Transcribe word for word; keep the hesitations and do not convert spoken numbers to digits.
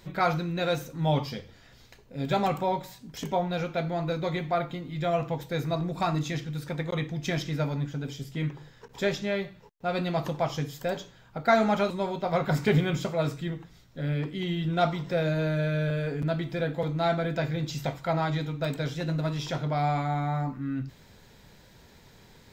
każdym Neves moczy. Jamal Fox, przypomnę, że tutaj był underdogiem Parkin i Jamal Fox to jest nadmuchany ciężki, to jest kategorii półciężkiej zawodnik przede wszystkim. Wcześniej nawet nie ma co patrzeć wstecz. A Kaju Machado znowu ta walka z Kevinem Szaflarskim i nabite, nabity rekord na emerytach i rencistach w Kanadzie. Tutaj też jeden dwadzieścia chyba